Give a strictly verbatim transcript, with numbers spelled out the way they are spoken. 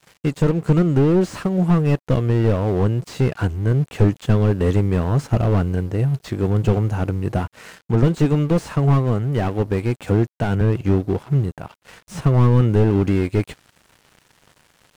이처럼 그는 늘 상황에 떠밀려 원치 않는 결정을 내리며 살아왔는데요. 지금은 조금 다릅니다. 물론 지금도 상황은 야곱에게 결단을 요구합니다. 상황은 늘 우리에게